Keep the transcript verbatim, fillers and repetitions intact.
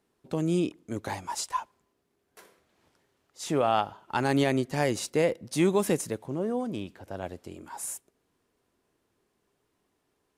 元に迎えました。主はアナニアに対してじゅうご節でこのように語られています。